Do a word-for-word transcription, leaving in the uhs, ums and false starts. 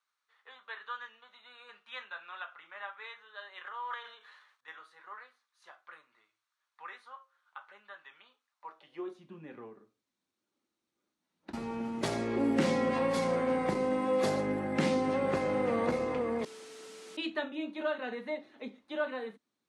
Eh, perdonen, entiendan, ¿no? La primera vez, errores, de los errores se aprende. Por eso, aprendan de mí, porque yo he sido un error. Y también quiero agradecer, quiero agradecer